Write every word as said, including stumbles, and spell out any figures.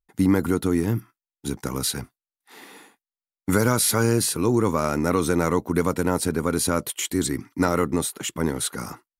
Víme, kdo to je? Zeptala se. Vera Sáez Lourová, narozená roku devatenáct set devadesát čtyři, národnost španělská.